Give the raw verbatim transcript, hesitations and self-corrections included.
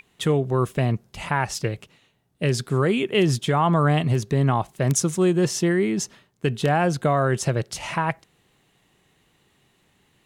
were fantastic. As great as Ja Morant has been offensively this series, the Jazz guards have attacked